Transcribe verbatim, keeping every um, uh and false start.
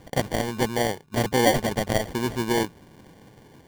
and then the net, net, net, net, net, net, net, net, net, net, net,